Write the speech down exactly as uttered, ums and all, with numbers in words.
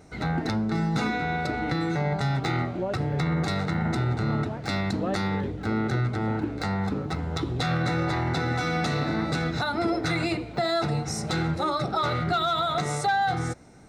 Hungry bellies full of gossip.